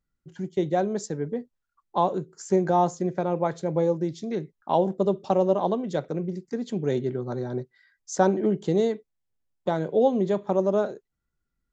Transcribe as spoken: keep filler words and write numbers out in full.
Türkiye'ye gelme sebebi senin Galatasaray'ın Fenerbahçe'ne bayıldığı için değil. Avrupa'da paraları alamayacaklarını bildikleri için buraya geliyorlar yani. Sen ülkeni yani olmayacak paralara